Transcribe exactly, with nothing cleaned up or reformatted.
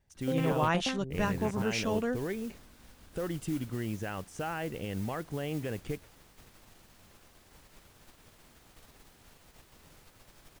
Studio. You know why she looked back over her shoulder? thirty-two degrees outside, and Mark Lane gonna kick